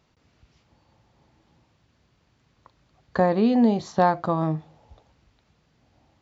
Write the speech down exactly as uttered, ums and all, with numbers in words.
карина исакова